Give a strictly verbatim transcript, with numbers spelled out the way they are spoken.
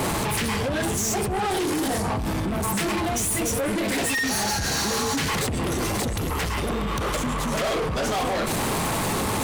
That's not working.